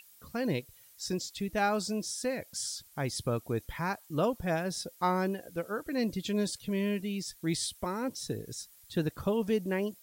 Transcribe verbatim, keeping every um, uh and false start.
clinic since two thousand six. I spoke with Pat Lopez on the urban indigenous community's responses to the COVID nineteen